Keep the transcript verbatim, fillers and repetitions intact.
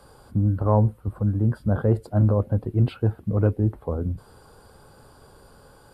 im Raum für von links nach rechts angeordnete Inschriften oder Bildfolgen.